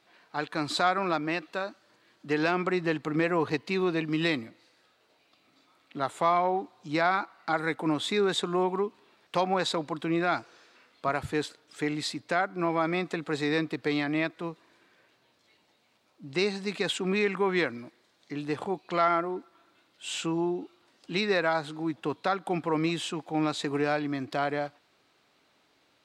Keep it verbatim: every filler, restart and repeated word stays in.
alcanzaron la meta del hambre y del primer objetivo del milenio. La FAO ya ha reconocido ese logro. Tomo esa oportunidad para fe- felicitar nuevamente al presidente Peña Nieto. Desde que asumió el gobierno, él dejó claro su liderazgo y total compromiso con la seguridad alimentaria